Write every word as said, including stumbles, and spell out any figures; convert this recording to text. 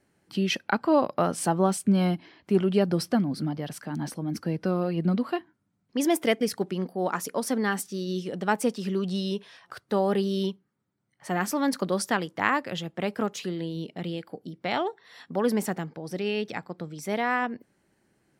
Tiež ako sa vlastne tí ľudia dostanú z Maďarska na Slovensko? Je to jednoduché? My sme stretli skupinku asi osemnásť dvadsať ľudí, ktorí sa na Slovensko dostali tak, že prekročili rieku Ipel. Boli sme sa tam pozrieť, ako to vyzerá.